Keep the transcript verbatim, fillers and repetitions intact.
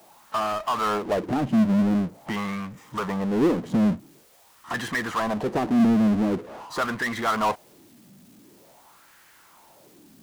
uh, other like passions, and then being living in New York. So I just made this random TikTok and like seven things you gotta know